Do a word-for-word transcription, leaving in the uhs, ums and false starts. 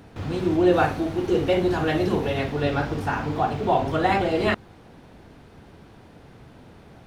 ไม่รู้เลยว่ะกูกูตื่นเต้นกูทำอะไรไม่ถูกเลยเนี่ยกูเลยมาปรึกษามึงก่อนที่กูบอกมึงคนแรกเลยเนี่ย